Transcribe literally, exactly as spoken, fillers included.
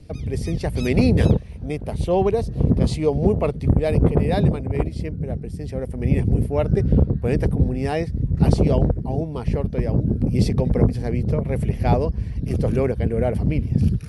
presencia femenina en estas obras, que ha sido muy particular en general. En Manuel siempre la presencia de obra femenina es muy fuerte, pero en estas comunidades ha sido aún, aún mayor todavía aún, y ese compromiso se ha visto reflejado en estos logros que han logrado las familias.